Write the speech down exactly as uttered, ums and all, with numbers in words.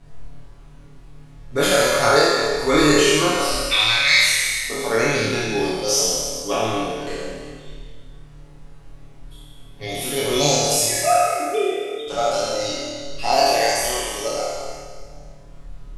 باشا حاليا كل عشرين متفرجين من جول بس بعمل كده. يعني الفكرة كلها نفسية.